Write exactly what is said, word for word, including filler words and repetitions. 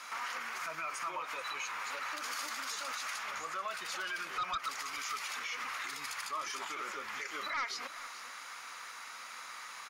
С томата точно. Вот давайте с вяленым томатом кругляшочек еще. Да, это